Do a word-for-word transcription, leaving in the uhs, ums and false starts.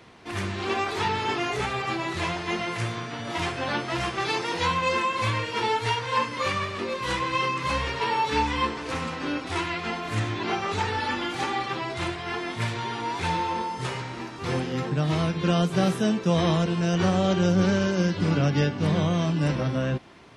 Drag, brazda să-ntoarnă la rătura de toamnă, la la